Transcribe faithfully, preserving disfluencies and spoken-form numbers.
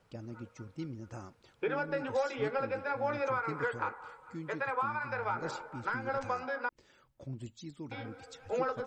Canagi Jurdi Minata. இருபத்தைந்து கோடி எங்களுக்கு எத்தனை கோடி தருவாங்க கேட்டார். எத்தனை வாகனம் தருவாங்க? நாங்களும் வந்து உங்களுக்கு